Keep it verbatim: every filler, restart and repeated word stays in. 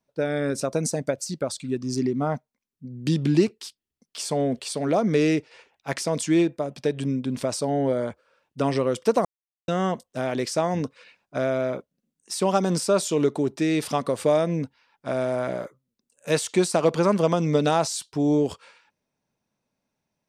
certaines, certaines sympathies parce qu'il y a des éléments bibliques qui sont, qui sont là, mais accentués peut-être d'une, d'une façon euh, dangereuse. Peut-être en disant, Alexandre, euh, si on ramène ça sur le côté francophone, euh, est-ce que ça représente vraiment une menace pour